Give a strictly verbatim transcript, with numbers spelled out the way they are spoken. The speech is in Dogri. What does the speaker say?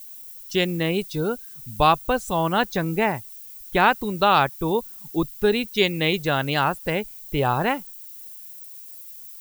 चेन्नई च बापस औना चंगा ऐ। क्या तुं'दा ऑटो उत्तरी चेन्नई जाने आस्तै त्यार ऐ?